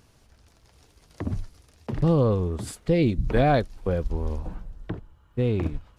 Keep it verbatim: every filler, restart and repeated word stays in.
Oh, stay back, Pueblo. Stay